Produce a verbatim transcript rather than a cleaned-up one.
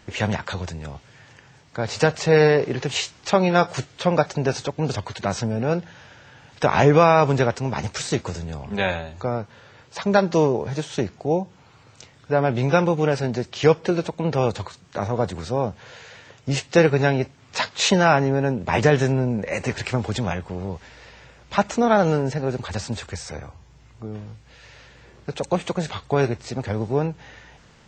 비하면 약하거든요. 그러니까 지자체, 이를테면 시청이나 구청 같은 데서 조금 더 적극도 나서면은 또 알바 문제 같은 거 많이 풀 수 있거든요. 네. 그러니까 상담도 해줄 수 있고, 그 다음에 민간 부분에서 이제 기업들도 조금 더 적극 나서가지고서 이십 대를 그냥 이 착취나 아니면은 말 잘 듣는 애들 그렇게만 보지 말고 파트너라는 생각을 좀 가졌으면 좋겠어요. 그 조금씩 조금씩 바꿔야겠지만 결국은